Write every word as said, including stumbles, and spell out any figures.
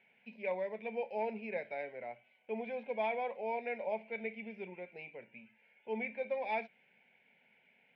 किया हुआ है, मतलब वो ऑन ही रहता है मेरा, तो मुझे उसको बार बार ऑन एंड ऑफ करने की भी ज़रूरत नहीं पड़ती। उम्मीद करता हूँ आज